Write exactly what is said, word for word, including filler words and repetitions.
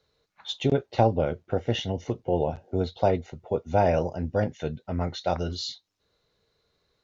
Stuart Talbot, professional footballer who has played for Port Vale and Brentford amongst others.